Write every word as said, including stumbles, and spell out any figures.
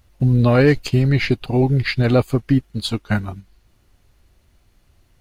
Um neue chemische Drogen schneller verbieten zu können.